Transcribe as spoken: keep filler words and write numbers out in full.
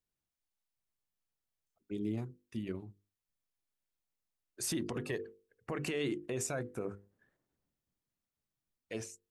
Familia, tío. Sí, porque, porque, exacto. Es,